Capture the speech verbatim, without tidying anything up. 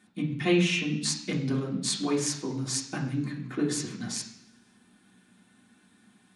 impatience, indolence, wastefulness, and inconclusiveness.